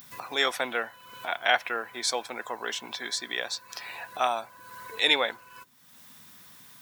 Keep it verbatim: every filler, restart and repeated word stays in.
Leo Fender uh, after he sold Fender Corporation to C B S. Uh, anyway.